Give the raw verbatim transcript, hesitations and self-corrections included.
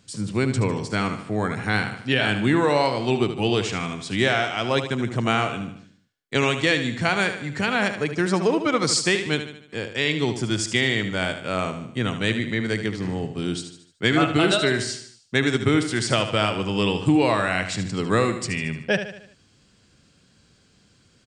since win total's down at four and a half. Yeah. And we were all a little bit bullish on them. So, yeah, I, I like them to come out. And, you know, again, you kind of, you kind of, like, there's a little bit of a statement uh, angle to this game that, um, you know, maybe maybe that gives them a little boost. Maybe the boosters, maybe the boosters help out with a little who are action to the road team.